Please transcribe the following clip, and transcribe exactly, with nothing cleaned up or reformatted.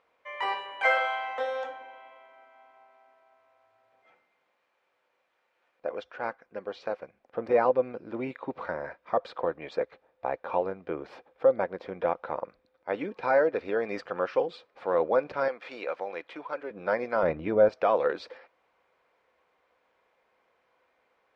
That was track number seven from the album Louis Couperin, Harpsichord Music by Colin Booth from Magnatune dot com. Are you tired of hearing these commercials? For a one-time fee of only two hundred ninety-nine U S dollars,